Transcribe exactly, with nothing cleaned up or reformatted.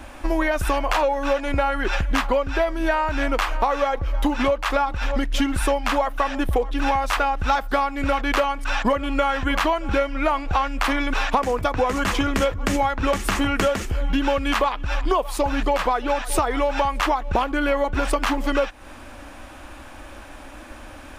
We are some hour running a rip. The gun them yarning. Alright, two blood clot. Me kill some boy from the fucking war start. Life gone in the dance. Running a rip. Gun them long until amount of boy we kill. Make boy blood spill dead. The money back. Nuff so we go buy out silo man quad. Bandolero play some tune for me.